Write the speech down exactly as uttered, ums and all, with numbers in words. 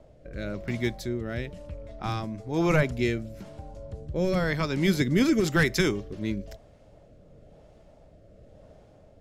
uh, pretty good too, right? Um, what would I give? Oh, all right, how the music, music was great too. I mean,